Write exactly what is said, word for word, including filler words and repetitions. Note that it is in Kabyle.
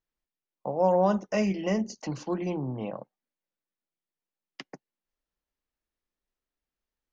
Ɣer-went ay llant tenfulin-nni?